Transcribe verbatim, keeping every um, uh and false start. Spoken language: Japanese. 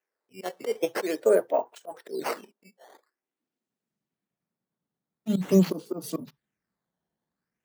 やっててくると、やっぱ甘くて美味しい。うん、そうそうそうそう。